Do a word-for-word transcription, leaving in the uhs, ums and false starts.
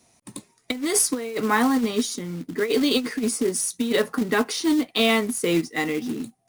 In this way, myelination greatly increases speed of conduction and saves energy.